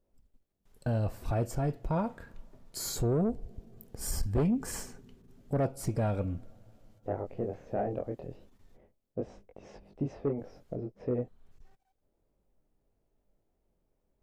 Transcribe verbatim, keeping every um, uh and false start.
Äh, Freizeitpark, Zoo, Sphinx oder Zigarren? Ja, okay, das ist ja eindeutig. Das ist die, die Sphinx, also C.